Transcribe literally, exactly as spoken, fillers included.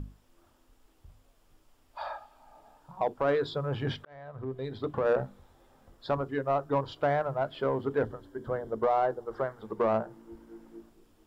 I'll pray as soon as you stand. Who needs the prayer? Some of you are not going to stand, and that shows the difference between the bride and the friends of the bride.